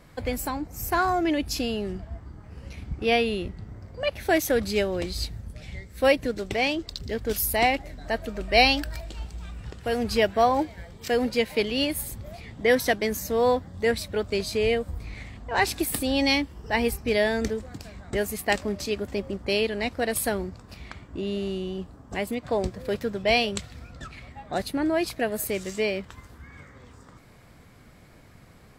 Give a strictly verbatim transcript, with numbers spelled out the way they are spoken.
Atenção, só um minutinho. E aí, como é que foi seu dia hoje? Foi tudo bem? Deu tudo certo? Tá tudo bem? Foi um dia bom? Foi um dia feliz? Deus te abençoou? Deus te protegeu? Eu acho que sim, né? Tá respirando. Deus está contigo o tempo inteiro, né, coração? E... Mas me conta, foi tudo bem? Ótima noite pra você, bebê.